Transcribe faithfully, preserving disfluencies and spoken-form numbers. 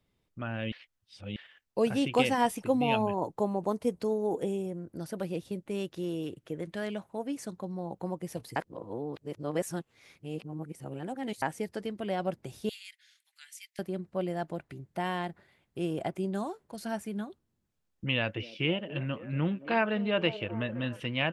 Maravilloso. Y- Oye, y Así que, cosas así dígame. como, como ponte tú, em, no sé, pues hay gente que, que dentro de los hobbies son como, como que se obsesionan, o de no ves, son eh, como que se hablan loca, ¿no? Y cada cierto tiempo le da por tejer, o cada cierto tiempo le da por pintar. Eh, ¿a ti no? Cosas así, ¿no? Mira, tejer, no, nunca he aprendido a tejer. Me, me enseñaron